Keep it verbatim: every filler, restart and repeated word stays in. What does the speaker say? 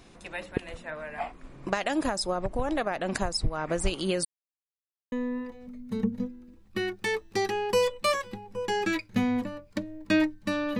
ki ba shi wannan shawara? Ba dan kasuwa ba ko wanda ba dan kasuwa ba zai iya